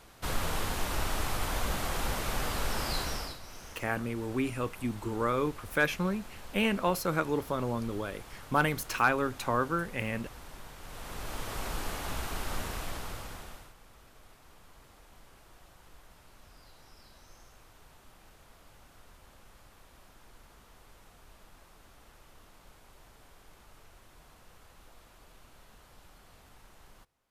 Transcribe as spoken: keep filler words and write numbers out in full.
Academy, where we help you grow professionally and also have a little fun along the way. My name's Tyler Tarver, and